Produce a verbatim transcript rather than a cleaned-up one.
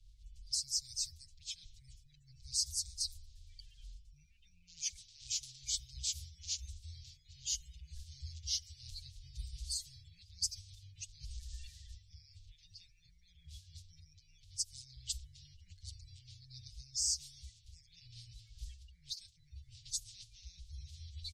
Ассоциация как печатная, Фольбинг ассоциация. Ну, немножечко дальше, выше, дальше, выше, решили расширять ответственности, потому что превентивные меры, как мне давно подсказали, что не только с обнаружением, а с явлением. То есть это может быть расстояние, это может быть